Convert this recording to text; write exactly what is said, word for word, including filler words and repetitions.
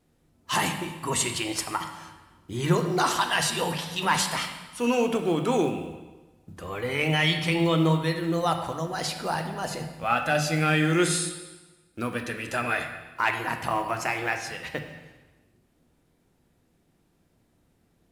はい、ご主人様、いろんな話を聞きました。その男をどう思う？奴隷が意見を述べるのは好ましくありません。私が許す。述べてみたまえ。ありがとうございます。